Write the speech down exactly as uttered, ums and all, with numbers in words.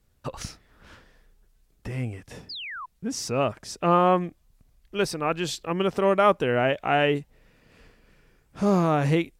Dang it. This sucks. Um, listen, I just I'm gonna throw it out there. I I, oh, I hate